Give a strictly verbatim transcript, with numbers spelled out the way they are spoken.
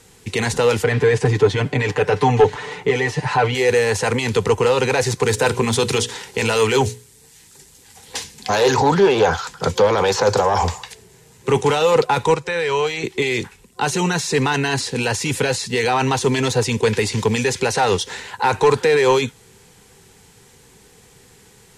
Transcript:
y quien ha estado al frente de esta situación en el Catatumbo. Él es Javier Sarmiento. Procurador, gracias por estar con nosotros en la W. A él, Julio, y a, a toda la mesa de trabajo. Procurador, a corte de hoy, eh, hace unas semanas las cifras llegaban más o menos a cincuenta y cinco mil desplazados. A corte de hoy,